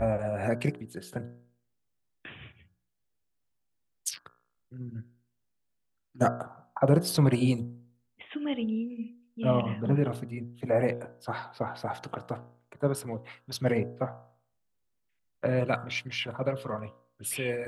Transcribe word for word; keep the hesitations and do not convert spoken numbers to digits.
آه هاكلك بيتزا، استنى. مم. لا، حضارات السومريين. السومريين يا اه، بلاد لهوي. الرافدين في العراق. صح صح صح، افتكرتها. كتابة سماوية مسمارية، صح. آه لا، مش مش حضارة فرعونية بس.